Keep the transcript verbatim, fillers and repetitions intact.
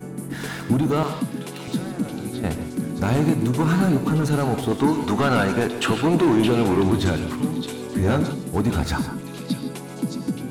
우리가 나에게 누구 하나 욕하는 사람 없어도 누가 나에게 조금도 의견을 물어보지 않고 그냥 어디 가자